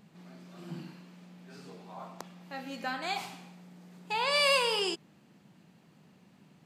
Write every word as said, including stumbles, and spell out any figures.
This is so hot. Have you done it?